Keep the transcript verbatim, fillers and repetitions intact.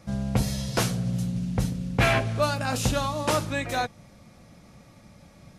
But I sure think I